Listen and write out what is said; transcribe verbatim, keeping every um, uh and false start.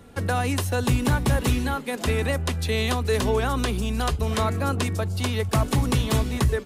Die Salina Kareena के तेरे पिछे आउंदे होया महीना तू नागां दी बच्ची काबू नहीं आउंदी।